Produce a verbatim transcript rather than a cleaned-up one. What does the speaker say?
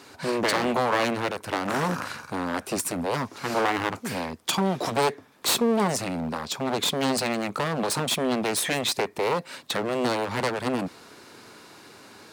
네. 장고 라인하르트라는 어, 아티스트인데요. 장고 라인하르트. 네, 천구백십 년생입니다. 천구백십 년생이니까 뭐 삼십 년대 수행시대 때 젊은 나이에 활약을 했는데